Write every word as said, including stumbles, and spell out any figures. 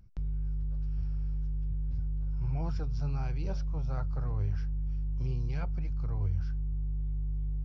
Может, занавеску закроешь, меня прикроешь?